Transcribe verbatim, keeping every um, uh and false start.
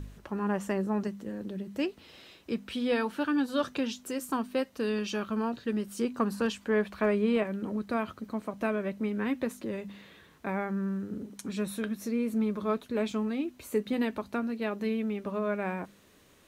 pendant la saison de, de l'été. Et puis, euh, au fur et à mesure que je tisse, en fait, euh, je remonte le métier. Comme ça, je peux travailler à une hauteur confortable avec mes mains parce que euh, je surutilise mes bras toute la journée. Puis, c'est bien important de garder mes bras à la,